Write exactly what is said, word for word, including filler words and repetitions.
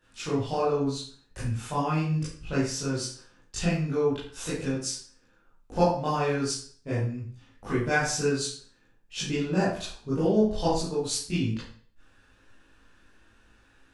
through hollows, confined places, tangled thickets, quagmires, and crevasses, should be leapt with all possible speed.